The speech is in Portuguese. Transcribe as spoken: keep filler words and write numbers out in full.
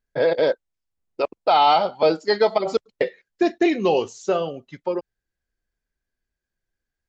Tá, mas o que é que eu faço? Você tem noção que foram